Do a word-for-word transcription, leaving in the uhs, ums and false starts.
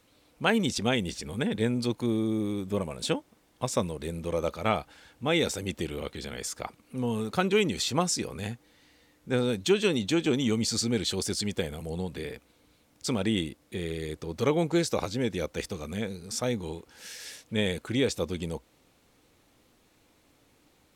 毎日毎日のね連続ドラマなんでしょ。朝の連ドラだから毎朝見てるわけじゃないですか。もう感情移入しますよね。だから徐々に徐々に読み進める小説みたいなもので、つまり、えーと、ドラゴンクエスト初めてやった人がね最後ねクリアした時の